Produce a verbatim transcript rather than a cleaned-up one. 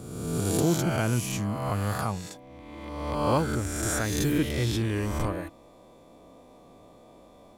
hold the balance sheet on your account. Welcome to Scientific Engineering Product.